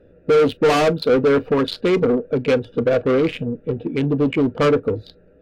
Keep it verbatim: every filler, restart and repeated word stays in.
Those blobs are therefore stable against evaporation into individual particles,